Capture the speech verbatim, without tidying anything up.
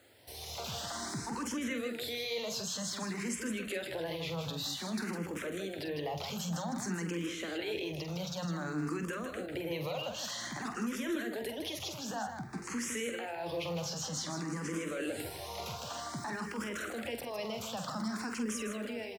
On continue d'évoquer l'association Les Restos du Cœur pour la région de Sion, toujours en compagnie de la présidente Magali Charlet et de Myriam Godin, bénévole. Alors Myriam, racontez-nous, qu'est-ce qui vous a poussé à rejoindre l'association, à devenir bénévole ? Alors pour être complètement honnête, la première fois que je me suis rendue à une